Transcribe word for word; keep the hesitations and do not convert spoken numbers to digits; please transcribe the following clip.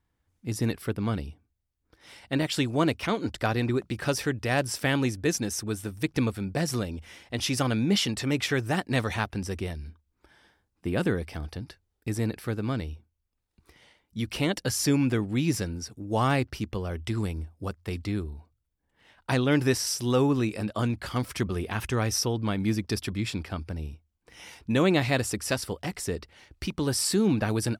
is in it for the money. And actually one accountant got into it because her dad's family's business was the victim of embezzling, and she's on a mission to make sure that never happens again. The other accountant is in it for the money. You can't assume the reasons why people are doing what they do. I learned this slowly and uncomfortably after I sold my music distribution company. Knowing I had a successful exit, people assumed I was an